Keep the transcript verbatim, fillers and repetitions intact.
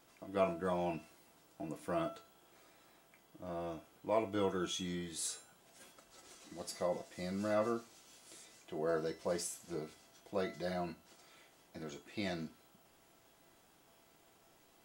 I've got them drawn on the front. Uh, a lot of builders use what's called a pin router, to where they place the plate down and there's a pin